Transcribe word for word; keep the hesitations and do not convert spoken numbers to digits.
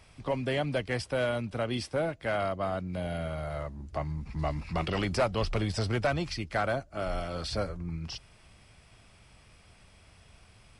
Com dèiem, d'aquesta entrevista que van, eh, van, van, van realitzar dos periodistes britànics i que ara eh,